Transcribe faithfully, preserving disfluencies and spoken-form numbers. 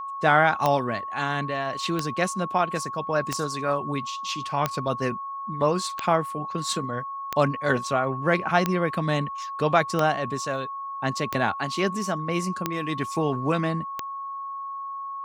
Sarah Allred, and uh, she was a guest in the podcast a couple episodes ago, which she talked about the most powerful consumer on earth. So I re- highly recommend go back to that episode and check it out. And she has this amazing community full of women